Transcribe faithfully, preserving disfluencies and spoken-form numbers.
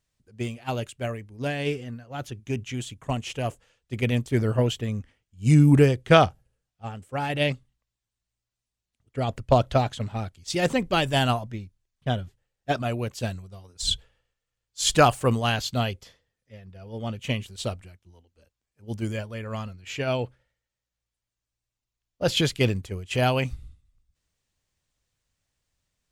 being Alex Barry-Boulet, and lots of good, juicy crunch stuff to get into. They're hosting Utica on Friday. Drop the puck, talk some hockey. See, I think by then I'll be kind of at my wit's end with all this stuff from last night, and uh, we'll want to change the subject a little bit. We'll do that later on in the show. Let's just get into it, shall we?